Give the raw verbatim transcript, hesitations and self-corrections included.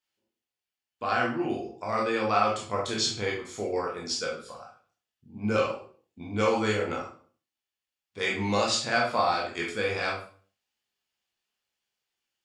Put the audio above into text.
By rule, are they allowed to participate with four instead of five? No. No, they are not. They must have five if they have